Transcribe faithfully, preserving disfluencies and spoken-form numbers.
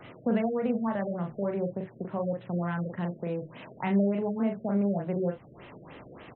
So they already had, I don't know, forty or fifty cohorts from around the country, and they wanted from me a video